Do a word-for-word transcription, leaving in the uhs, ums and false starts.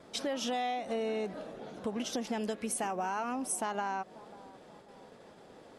Myślę, że y, publiczność nam dopisała, sala